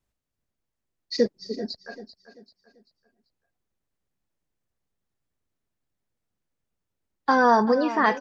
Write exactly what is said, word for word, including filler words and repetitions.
是的，是的，是的。呃，模拟法庭